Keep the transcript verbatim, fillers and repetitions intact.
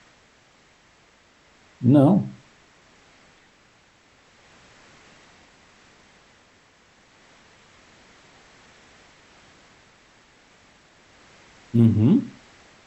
Não. Uhum.